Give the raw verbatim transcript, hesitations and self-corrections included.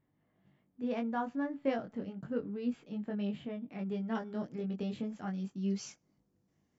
The endorsement failed to include risk information and did not note limitations on its use.